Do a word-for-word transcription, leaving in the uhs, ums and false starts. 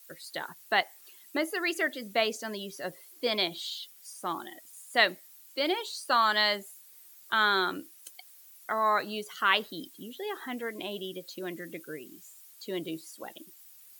or stuff. But most of the research is based on the use of Finnish saunas. So Finnish saunas um, are use high heat, usually one hundred eighty to two hundred degrees, to induce sweating.